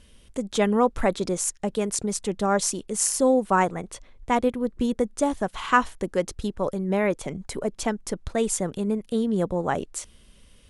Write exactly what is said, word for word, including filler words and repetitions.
The general prejudice against Mister Darcy is so violent that it would be the death of half the good people in Meryton to attempt to place him in an amiable light.